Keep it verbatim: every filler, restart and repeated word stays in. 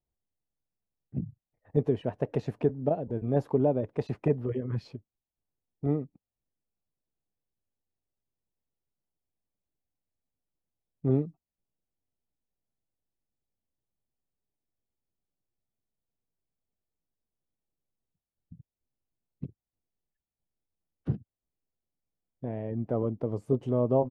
انت مش محتاج كشف كذب بقى، ده الناس كلها بقت كشف كذب وهي ماشيه. مم. مم. يعني انت وانت بصيت للموضوع